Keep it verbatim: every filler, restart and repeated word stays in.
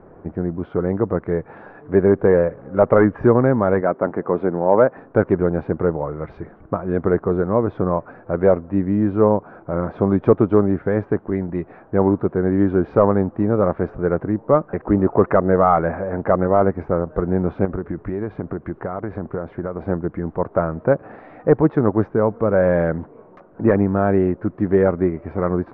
di Bussolengo, perché vedrete la tradizione ma legata anche a cose nuove, perché bisogna sempre evolversi. Ma ad esempio le cose nuove sono aver diviso, eh, sono diciotto giorni di feste, quindi abbiamo voluto tenere diviso il San Valentino dalla festa della trippa, e quindi quel carnevale, è un carnevale che sta prendendo sempre più piede, sempre più carri, sempre una sfilata sempre più importante. E poi ci sono queste opere di animali tutti verdi che saranno